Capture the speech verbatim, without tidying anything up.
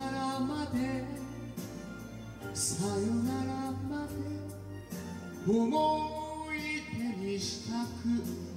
までさよならまで思い出にしたく